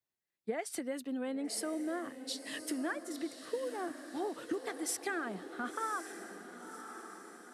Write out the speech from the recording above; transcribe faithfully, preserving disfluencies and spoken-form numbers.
Yesterday has been raining so much. Tonight is a bit cooler. Oh, look at the sky. Ha ha.